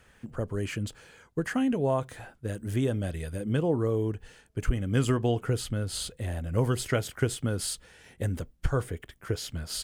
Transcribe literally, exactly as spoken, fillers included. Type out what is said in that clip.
preparations. We're trying to walk that via media, that middle road between a miserable Christmas and an overstressed Christmas and the perfect Christmas.